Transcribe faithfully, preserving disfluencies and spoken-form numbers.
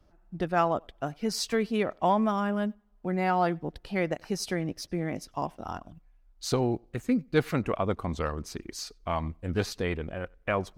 developed a history here on the island, we're now able to carry that history and experience off the island. So I think different to other conservancies um, in this state and elsewhere,